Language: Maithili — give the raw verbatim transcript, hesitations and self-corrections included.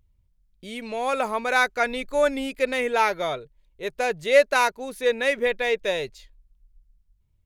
ई मॉल हमरा कनिको नीक नहि लागल। एतऽ जे ताकू से नहि भेटैत अछि।